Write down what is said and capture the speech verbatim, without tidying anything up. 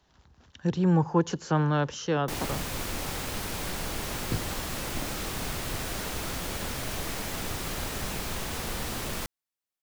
Римма хочет со мной общаться.